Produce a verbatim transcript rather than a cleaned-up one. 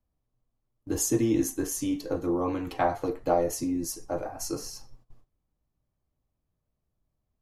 The city is the seat of the Roman Catholic Diocese of Assis.